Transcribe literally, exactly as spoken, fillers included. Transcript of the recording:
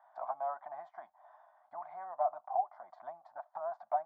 of American history. You'll hear about the portraits linked to the first bank